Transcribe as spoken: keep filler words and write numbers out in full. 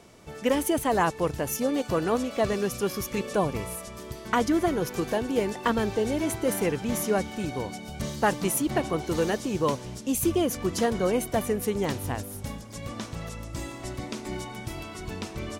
gracias a la aportación económica de nuestros suscriptores. Ayúdanos tú también a mantener este servicio activo. Participa con tu donativo y sigue escuchando estas enseñanzas.